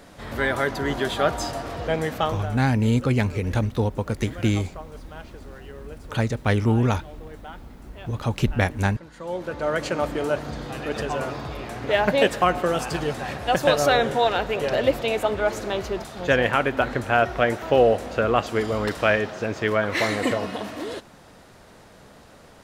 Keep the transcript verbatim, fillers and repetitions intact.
Very hard to read your shots. Then we found ก่อนหน้านี้ก็ยังเห็นทำตัวปกติดีใครจะไปรู้ล่ะว่าเขาคิดแบบนั้น Control the direction of your lift, which is a yeah, I think it's hard for us to do. That's what's so important. I think yeah. the lifting is underestimated. Jenny, how did that compare playing four to last week when we played Zhensi Wei and Huang Yaqing?